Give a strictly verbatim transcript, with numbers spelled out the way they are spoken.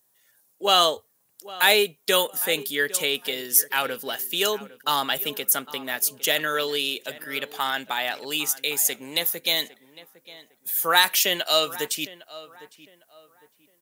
Well, I don't think your take is out of left field. Um, I think it's something that's generally agreed upon by at least a significant fraction of the teachers